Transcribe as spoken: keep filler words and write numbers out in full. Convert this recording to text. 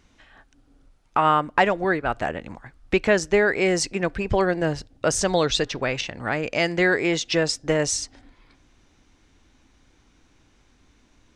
Um, I don't worry about that anymore, because there is, you know, people are in the, a similar situation, right? And there is just this